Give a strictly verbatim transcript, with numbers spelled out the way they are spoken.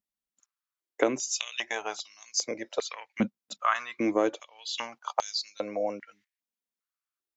Ganzzahlige Resonanzen gibt es auch mit einigen weiter außen kreisenden Monden.